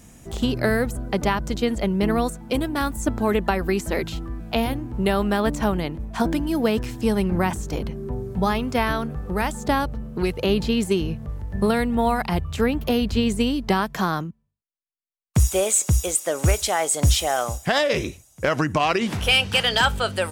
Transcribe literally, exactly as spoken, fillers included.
Key herbs, adaptogens, and minerals in amounts supported by research. And no melatonin, helping you wake feeling rested. Wind down, rest up with A G Z. Learn more at drink A G Z dot com. This is The Rich Eisen Show. Hey, everybody. Can't get enough of The